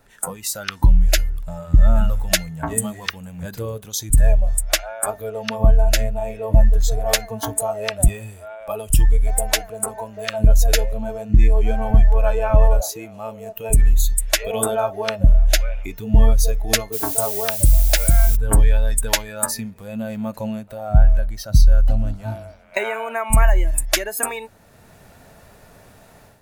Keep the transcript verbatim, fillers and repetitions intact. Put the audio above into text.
Hoy salgo con mi rolo, ah, ando con muña, yeah. Me voy a poner esto es otro sistema, pa' que lo muevan la nena y los gantes se graben con su cadena, yeah. Pa' los chuques que están cumpliendo condena, gracias a Dios que me bendijo, yo no voy por allá ahora sí, mami, esto es glisse, pero de la buena, y tú mueves ese culo que tú estás buena, yo te voy a dar y te voy a dar sin pena, y más con esta alta quizás sea hasta mañana. Ella es una mala y ahora quiere ser mi...